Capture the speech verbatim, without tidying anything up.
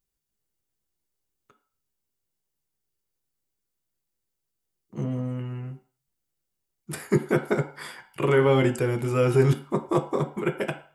Mm. Re favorita, no te sabes el nombre.